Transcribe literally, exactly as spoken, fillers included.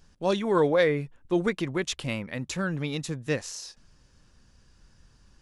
While you were away, the Wicked Witch came and turned me into this.